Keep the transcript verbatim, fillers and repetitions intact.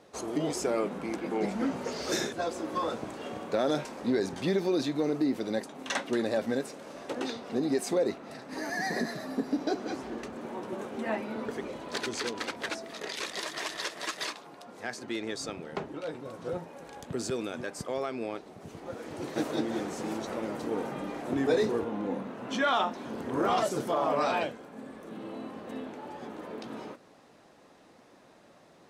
Peace out, people. Let's have some fun. Donna, you're as beautiful as you're going to be for the next three and a half minutes. Then you get sweaty. Yeah, you. Perfect. It has to be in here somewhere. You like that, huh? Brazil nut. That's all I want. Ready? Ja Rastafari.